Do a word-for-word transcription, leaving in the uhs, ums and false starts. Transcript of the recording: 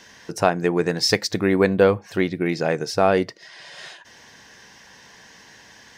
the time they're within a six degree window, three degrees either side.